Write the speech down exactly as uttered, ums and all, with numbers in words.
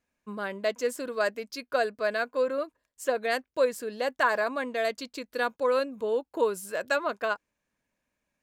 मांडाचे सुरवातीची कल्पना करूंक सगळ्यांत पयसुल्ल्या तारामंडळाचीं चित्रां पळोवन भोव खोस जाता म्हाका.